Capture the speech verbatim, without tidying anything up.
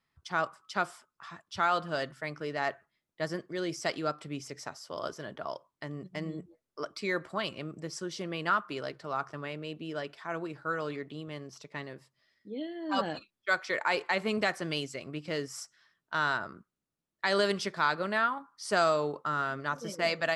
child, tough childhood, frankly, that doesn't really set you up to be successful as an adult. And, mm-hmm. and to your point, the solution may not be like to lock them away. It may be like, how do we hurdle your demons to kind of yeah. help you structure it? I, I think that's amazing because um, I live in Chicago now. So um, not to say, but I,